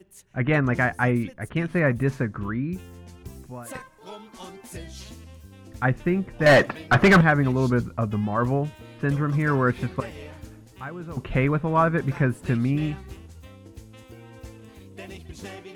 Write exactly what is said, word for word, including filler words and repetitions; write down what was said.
again, like I, I, I can't say I disagree, but I think that I think I'm having a little bit of the Marvel syndrome here, where it's just like I was okay with a lot of it because to me